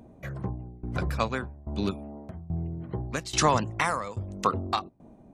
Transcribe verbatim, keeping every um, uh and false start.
The color blue. Let's draw an arrow for up.